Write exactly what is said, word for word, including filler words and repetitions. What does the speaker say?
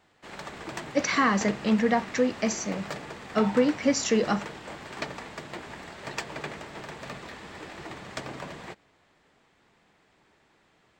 It has an introductory essay, a brief history of